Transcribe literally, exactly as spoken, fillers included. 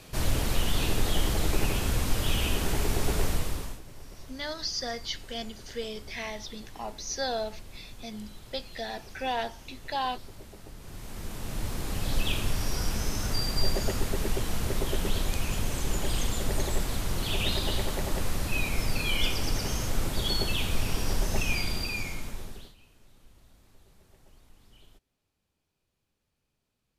No such benefit has been observed in Picard drug Ducat.